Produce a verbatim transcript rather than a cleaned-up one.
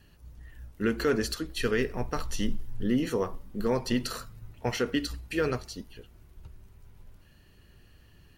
Le code est structuré en parties, livres, grands titres, en chapitres puis en articles.